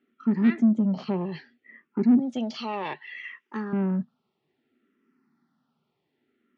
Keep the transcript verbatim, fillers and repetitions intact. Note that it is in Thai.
ขอโทษจริง ๆ ค่ะ ขอโทษจริง ๆ ค่ะ อ่า